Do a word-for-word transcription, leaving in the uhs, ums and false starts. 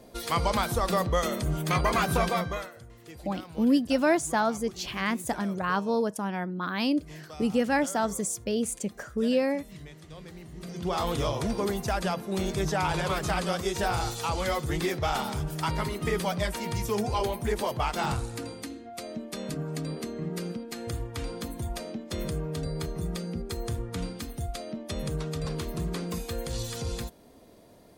Point. When we give ourselves the chance to unravel what's on our mind, we give ourselves the space to clear.